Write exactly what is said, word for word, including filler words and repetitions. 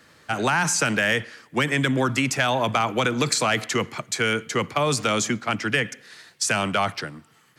Last Sunday, went into more detail about what it looks like to, op- to, to oppose those who contradict sound doctrine.